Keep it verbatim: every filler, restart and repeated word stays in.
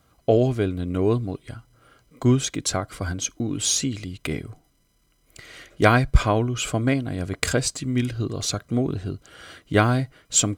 overvældende noget mod jer. Gud ske tak for hans uudsigelige gave. Jeg, Paulus, formaner jer ved Kristi mildhed og sagtmodighed. Jeg, som